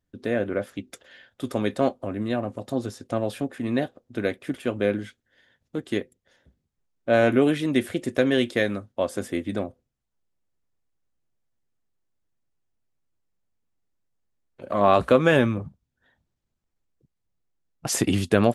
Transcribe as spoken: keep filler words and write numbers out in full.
de terre et de la frite, tout en mettant en lumière l'importance de cette invention culinaire de la culture belge. Ok. Euh, l'origine des frites est américaine. Oh, ça c'est évident. Ah, quand même. Ah, c'est évidemment